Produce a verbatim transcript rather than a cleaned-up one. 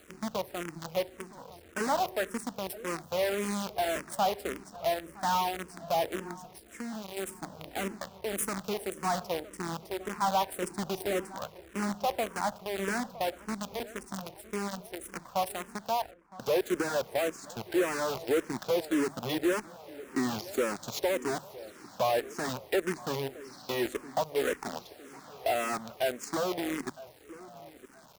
people from the headquarters. A lot of participants were very uh, excited and found that it was extremely useful and in some cases vital to, to, to have access to this network. And on top of that, they learned about really interesting experiences across Africa. Day-to-day advice to P I Os working closely with the media is uh, to start off by saying everything is on the record. Um, and slowly